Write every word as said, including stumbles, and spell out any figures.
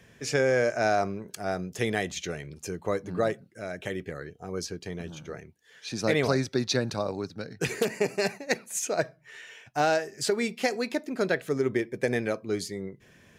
It's her um, um, teenage dream, to quote the mm. great uh, Katy Perry. I was her teenage mm. dream. She's like, anyway. Please be Gentile with me. so, uh, so we kept we kept in contact for a little bit, but then ended up losing